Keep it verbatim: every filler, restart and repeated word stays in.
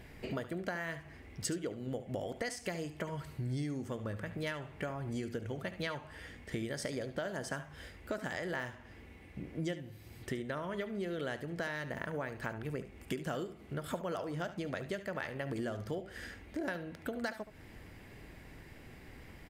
mà chúng ta sử dụng một bộ test case cho nhiều phần mềm khác nhau, cho nhiều tình huống khác nhau, thì nó sẽ dẫn tới là sao? Có thể là nhìn thì nó giống như là chúng ta đã hoàn thành cái việc kiểm thử, nó không có lỗi gì hết, nhưng bản chất các bạn đang bị lờn thuốc. Tức là chúng ta không